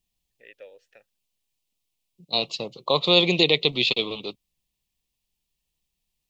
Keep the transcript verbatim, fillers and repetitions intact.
এই তো অবস্থা। আচ্ছা, কক্সবাজার কিন্তু এটা একটা বিষয় বন্ধু।